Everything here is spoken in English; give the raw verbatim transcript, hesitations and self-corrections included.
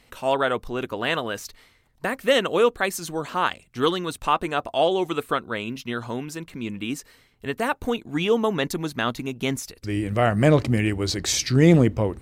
Colorado political analyst. Back then, oil prices were high. Drilling was popping up all over the Front Range near homes and communities. And at that point, real momentum was mounting against it. The environmental community was extremely potent.